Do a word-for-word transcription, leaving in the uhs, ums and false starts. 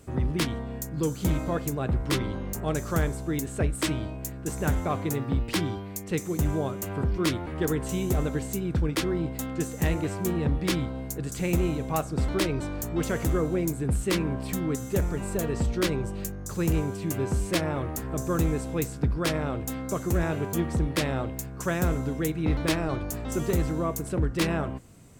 Lee, low-key parking lot debris. On a crime spree to sightsee the Snack Falcon and B P. Take what you want for free. Guarantee I'll never see twenty-three. Just Angus, me, and B. A detainee in Possum Springs. Wish I could grow wings and sing to a different set of strings. Clinging to the sound of burning this place to the ground. Fuck around with nukes and bound. Crown of the radiated mound. Some days are up and some are down.